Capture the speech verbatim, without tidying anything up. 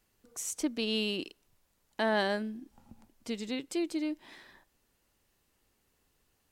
looks to be um do do do do do do